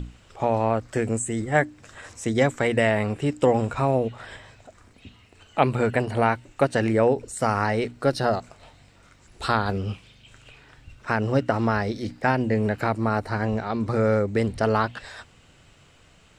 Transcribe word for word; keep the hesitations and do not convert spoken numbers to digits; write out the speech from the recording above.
พอถึงสี่แยกสี่แยกไฟแดงที่ตรงเข้าอำเภอกันทะลักก็จะเลี้ยวซ้ายก็จะผ่านผ่านห้วยตาไม้อีกด้านหนึ่งนะครับมาทางอำเภอเบญจลักษณ์